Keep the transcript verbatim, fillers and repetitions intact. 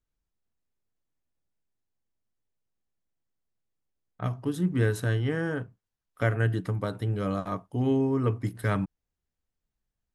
Aku sih biasanya karena di tempat tinggal aku lebih gampang